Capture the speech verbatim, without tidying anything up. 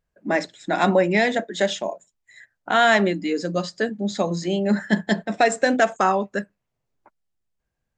mais para o final. Amanhã já, já chove. Ai, meu Deus, eu gosto tanto de um solzinho, faz tanta falta.